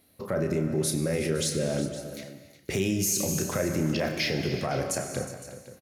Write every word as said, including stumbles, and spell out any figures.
Credit Impulse measures the pace of the credit injection to the private sector.